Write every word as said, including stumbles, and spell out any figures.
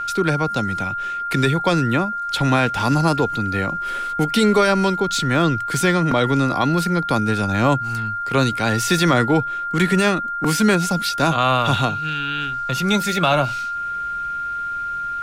시도를 해봤답니다. 근데 효과는요? 정말 단 하나도 없던데요. 웃긴 거에 한번 꽂히면 그 생각 말고는 아무 생각도 안 들잖아요. 음. 그러니까 애쓰지 말고 우리 그냥 웃으면서 삽시다. 아, 음. 신경 쓰지 마라.